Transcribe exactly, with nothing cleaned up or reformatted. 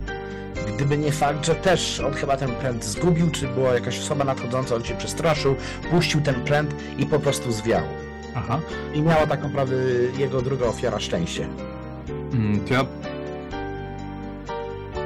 Gdyby nie fakt, że też on chyba ten pręt zgubił, czy była jakaś osoba nadchodząca, on się przestraszył, puścił ten pręt i po prostu zwiał. Aha. I miała tak naprawdę jego druga ofiara szczęście. Mm, to ja